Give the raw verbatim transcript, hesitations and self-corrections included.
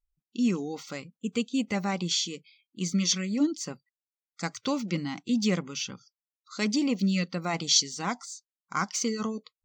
Иоффе и такие товарищи из межрайонцев, как Товбина и Дербышев. Входили в нее товарищи Закс, Аксельрод,